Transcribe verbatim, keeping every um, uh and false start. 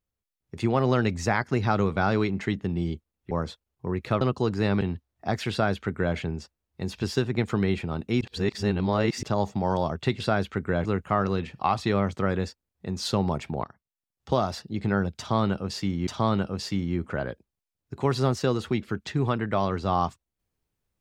If you want to learn exactly how to evaluate and treat the knee, course will recover clinical examine, exercise progressions, and specific information on A C E and M L A, telefemoral, articular progression, cartilage, osteoarthritis, and so much more. Plus, you can earn a ton of C E U, ton of C E U credit. The course is on sale this week for two hundred dollars off.